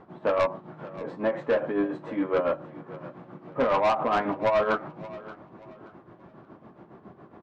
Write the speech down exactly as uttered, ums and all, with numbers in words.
So this next step is to uh, put our lock line in water.